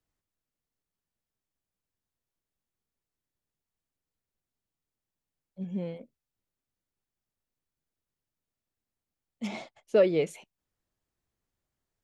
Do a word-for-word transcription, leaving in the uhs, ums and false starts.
Ujú. Soy ese.